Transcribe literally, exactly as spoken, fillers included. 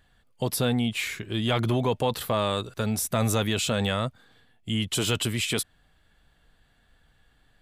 ocenić, jak długo potrwa ten stan zawieszenia i czy rzeczywiście